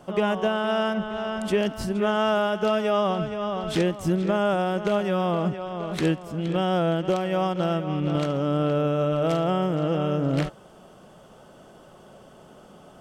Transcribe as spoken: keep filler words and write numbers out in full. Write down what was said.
Gadan gitme dayan, gitme dayan, gitme dayan emme.